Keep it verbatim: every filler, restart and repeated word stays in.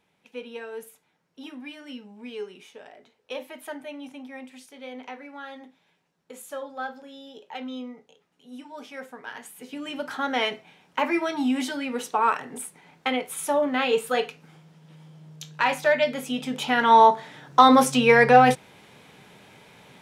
videos, you really, really should. If it's something you think you're interested in, everyone is so lovely. I mean, you will hear from us. If you leave a comment, everyone usually responds, and it's so nice. Like, I started this YouTube channel almost a year ago. I